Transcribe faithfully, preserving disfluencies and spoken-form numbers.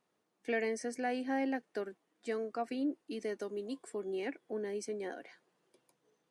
Florence es la hija del actor John Gavin y de Dominique Fournier, una diseñadora.